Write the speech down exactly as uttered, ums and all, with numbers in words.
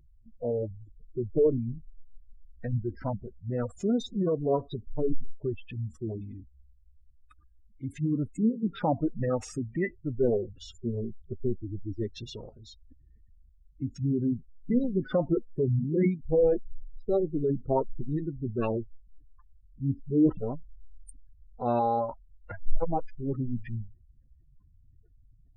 of the body and the trumpet. Now, firstly, I'd like to pose a question for you. If you were to feel the trumpet, now forget the valves for the purpose of this exercise. If you were to feel the trumpet from lead pipe, start of the lead pipe to the end of the valve with water, uh, how much water would you